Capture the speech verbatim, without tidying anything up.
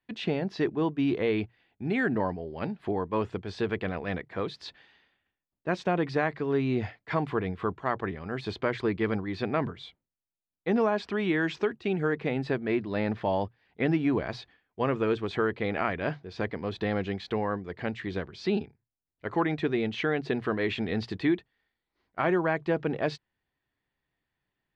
good chance it will be a near-normal one for both the Pacific and Atlantic coasts. That's not exactly comforting for property owners, especially given recent numbers. In the last three years, thirteen hurricanes have made landfall in the U S One of those was Hurricane Ida, the second most damaging storm the country's ever seen. According to the Insurance Information Institute, Ida racked up an estimated